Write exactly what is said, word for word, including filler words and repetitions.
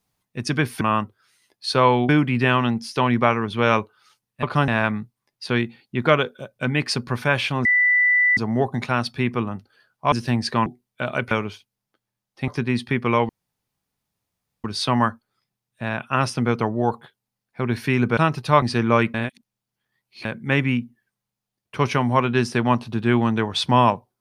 It's a bit on. So Moody down in Stoneybatter as well. Kind of, um, so you, you've got a, a mix of professionals and working class people and all the things going. Uh, I played it. Think to these people over the summer, uh, ask them about their work, how they feel about it. Plan to talk and say like, uh, uh, maybe touch on what it is they wanted to do when they were small.